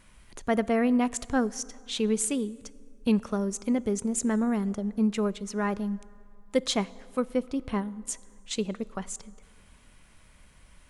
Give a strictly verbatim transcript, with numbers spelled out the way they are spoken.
By the very next post she received, enclosed in a business memorandum in George's writing, the check for fifty pounds she had requested.